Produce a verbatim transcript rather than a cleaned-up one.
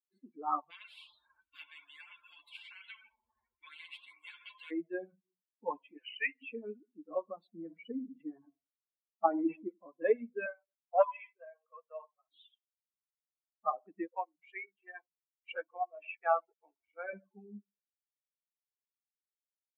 dla was, abym ja odszedł, bo jeśli nie odejdę, Pocieszyciel do was nie przyjdzie, a jeśli odejdę, poślę go do was. A gdy on przyjdzie, przekona świat o grzechu,